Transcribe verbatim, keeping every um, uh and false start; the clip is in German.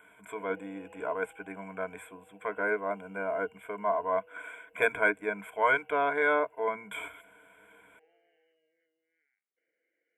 und so, weil die, die Arbeitsbedingungen da nicht so super geil waren in der alten Firma, aber kennt halt ihren Freund daher und